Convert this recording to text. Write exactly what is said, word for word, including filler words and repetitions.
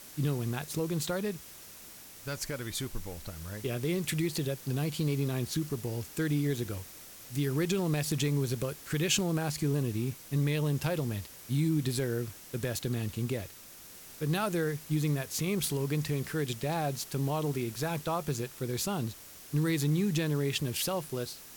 You know when that slogan started? That's got to be Super Bowl time, right? Yeah, they introduced it at the nineteen eighty-nine Super Bowl thirty years ago. The original messaging was about traditional masculinity and male entitlement. You deserve the best a man can get. But now they're using that same slogan to encourage dads to model the exact opposite for their sons and raise a new generation of selfless,